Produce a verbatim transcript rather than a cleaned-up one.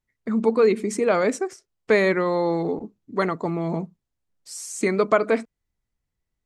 Es un poco difícil a veces, pero bueno, como siendo parte